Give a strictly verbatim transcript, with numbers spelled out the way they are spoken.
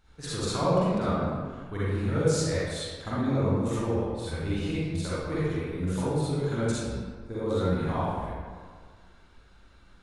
This was hardly done when he heard steps coming along the floor, so he hid himself quickly in the folds of the curtain that was only halfway.